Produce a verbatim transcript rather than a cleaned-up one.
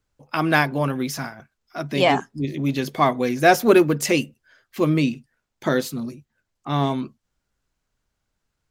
I'm not going to resign. I think yeah. it, we, we just part ways. That's what it would take for me personally. Um,